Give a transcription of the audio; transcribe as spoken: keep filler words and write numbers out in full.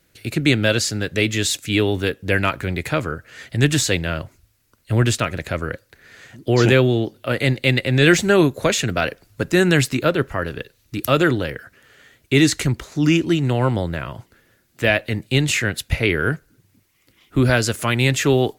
It could be a medicine that they just feel that they're not going to cover, and they'll just say no, and we're just not going to cover it. Or sure. they will, uh, and, and, and there's no question about it. But then there's the other part of it, the other layer. It is completely normal now that an insurance payer who has a financial